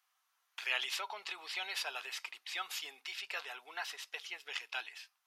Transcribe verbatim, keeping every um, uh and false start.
Realizó contribuciones a la descripción científica de algunas especies vegetales.